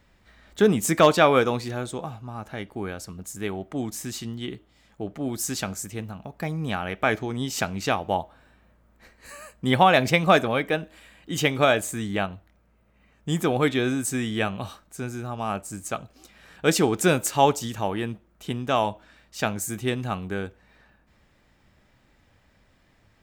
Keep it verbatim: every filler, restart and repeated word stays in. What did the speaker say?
就你吃高价位的东西，他就说啊妈太贵啊什么之类，我不如吃兴业，我不如吃享食天堂。哦，干你娘嘞！拜托你想一下好不好？你花两千块怎么会跟一千块的吃一样？你怎么会觉得是吃一样？哦，真的是他妈的智障！而且我真的超级讨厌听到享食天堂的